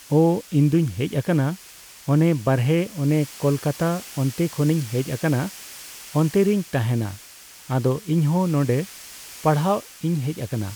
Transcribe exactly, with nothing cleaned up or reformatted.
ᱚ ᱤᱧᱫᱚᱧ ᱦᱮᱡ ᱟᱠᱟᱱᱟ ᱚᱱᱮ ᱵᱟᱨᱦᱮ ᱚᱱᱮ ᱠᱚᱞᱠᱟᱛᱟ ᱚᱱᱛᱮ ᱠᱷᱚᱱᱤᱧ ᱦᱮᱡ ᱟᱠᱟᱱᱟ ᱚᱱᱛᱮ ᱨᱤᱧ ᱛᱟᱦᱮᱱᱟ ᱟᱫᱚ ᱤᱧᱦᱚᱸ ᱱᱚᱰᱮ ᱯᱟᱲᱦᱟᱜ ᱤᱧ ᱦᱮᱡ ᱟᱠᱟᱱᱟ᱾